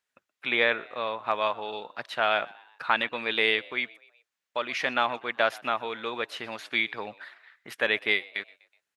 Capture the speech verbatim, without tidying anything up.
Clear अ, हवा हो, अच्छा खाने को मिले, कोई पॉल्यूशन ना हो, कोई डस्ट ना हो, लोग अच्छे हों, स्वीट हों, इस तरह के।